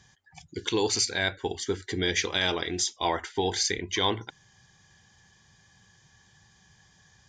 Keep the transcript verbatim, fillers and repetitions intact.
The closest airports with commercial airlines are at Fort Saint John